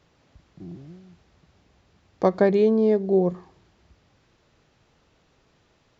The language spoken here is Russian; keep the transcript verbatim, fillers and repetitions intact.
покорение гор